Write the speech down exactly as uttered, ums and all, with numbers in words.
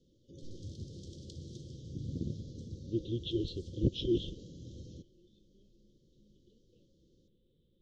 Выключайся, включайся.